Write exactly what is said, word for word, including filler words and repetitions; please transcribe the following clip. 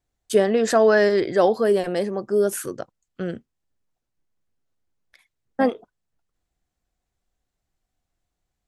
旋律稍微柔和一点，没什么歌词的。嗯，那